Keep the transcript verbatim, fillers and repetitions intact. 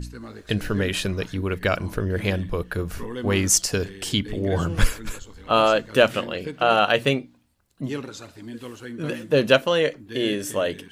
information that you would have gotten from your handbook of ways to keep warm. uh, definitely. Uh, I think th- there definitely is like